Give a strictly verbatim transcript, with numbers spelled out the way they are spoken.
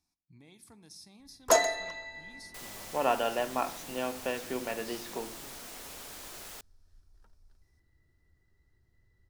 What are the landmarks near Fairfield Methodist School?